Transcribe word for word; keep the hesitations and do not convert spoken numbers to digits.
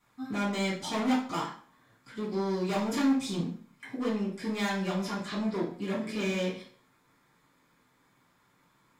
그다음에 번역가, 그리고 영상팀, 혹은 그냥 영상 감독, 이렇게